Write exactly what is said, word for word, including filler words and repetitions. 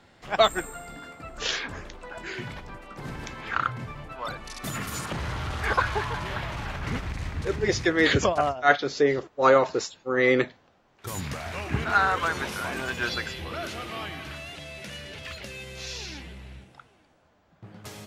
What? At least give me the satisfaction of seeing it fly off the screen. Come back. Ah, my vagina just exploded.